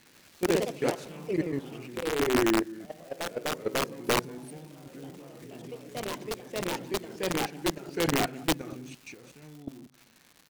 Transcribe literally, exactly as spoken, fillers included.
Ça m'est arrivé dans une situation où